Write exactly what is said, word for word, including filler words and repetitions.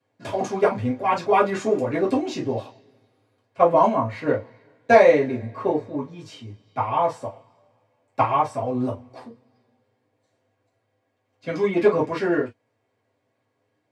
掏出样品，呱唧呱唧说我这个东西多好。他往往是带领客户一起打扫打扫冷库。请注意，这可不是